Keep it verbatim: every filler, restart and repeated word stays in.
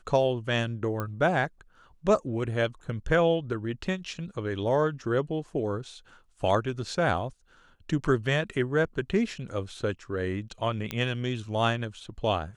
called Van Dorn back, but would have compelled the retention of a large rebel force far to the south to prevent a repetition of such raids on the enemy's line of supply.